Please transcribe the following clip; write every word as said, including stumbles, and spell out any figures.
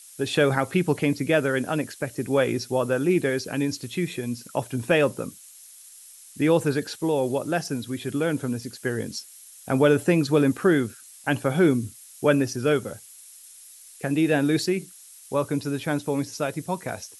that show how people came together in unexpected ways while their leaders and institutions often failed them. The authors explore what lessons we should learn from this experience and whether things will improve, and for whom, when this is over. Candida and Lucy, welcome to the Transforming Society podcast.